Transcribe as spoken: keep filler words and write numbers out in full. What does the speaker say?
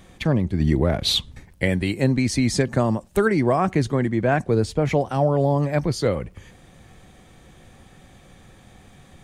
turning to the U S And the N B C sitcom thirty Rock is going to be back with a special hour-long episode.